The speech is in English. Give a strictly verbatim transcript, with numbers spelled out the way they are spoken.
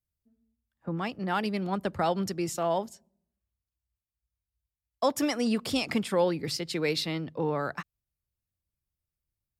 who might not even want the problem to be solved. Ultimately, you can't control your situation or